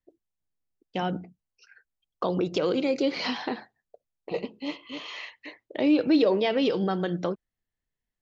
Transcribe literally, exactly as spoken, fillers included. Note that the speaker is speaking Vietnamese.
Trời, còn bị chửi nữa chứ. ví, dụ- ví dụ nha, ví dụ mà mình tổ